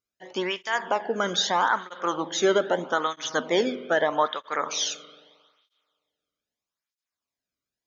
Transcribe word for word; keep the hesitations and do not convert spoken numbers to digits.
L'activitat va començar amb la producció de pantalons de pell per a motocròs.